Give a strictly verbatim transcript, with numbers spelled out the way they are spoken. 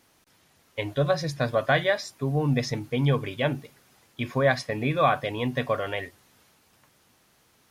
En todas estas batallas tuvo un desempeño brillante, y fue ascendido a teniente coronel.